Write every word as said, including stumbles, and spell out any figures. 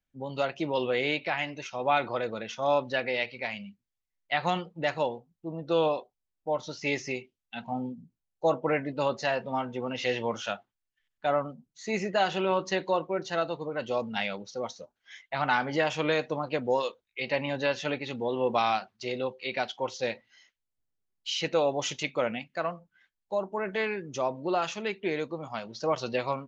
বন্ধু আর কি বলবো, এই কাহিনী তো সবার ঘরে ঘরে সব জায়গায় একই কাহিনী। এখন দেখো, তুমি তো পড়ছো সিএসসি। এখন কর্পোরেটই তো হচ্ছে তোমার জীবনের শেষ ভরসা। কারণ সিএসসি তে আসলে হচ্ছে কর্পোরেট ছাড়া তো খুব একটা জব নাই, বুঝতে পারছো? এখন আমি যে আসলে তোমাকে বল- এটা নিয়ে যে আসলে কিছু বলবো, বা যে লোক এই কাজ করছে সে তো অবশ্যই ঠিক করে নাই। কারণ কর্পোরেটের জব গুলো আসলে একটু এরকমই হয়, বুঝতে পারছো?